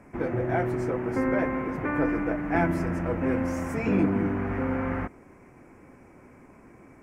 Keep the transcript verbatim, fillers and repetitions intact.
And the absence of respect is because of the absence of them seeing you